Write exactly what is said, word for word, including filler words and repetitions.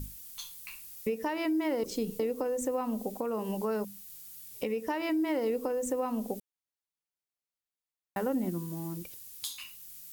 Ebika by'emmere ki ebikozesebwa mu kukola omugoye? Ebika by'emmere ebikozesebwa mu kukola ne lumonde.